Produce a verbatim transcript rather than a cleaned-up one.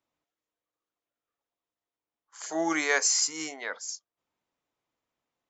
фурия sinners